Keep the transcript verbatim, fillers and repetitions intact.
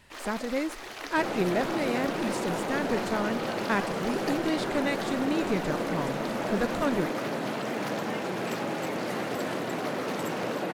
Saturdays at eleven a m Eastern Standard Time at the english connection media dot com for the Conduit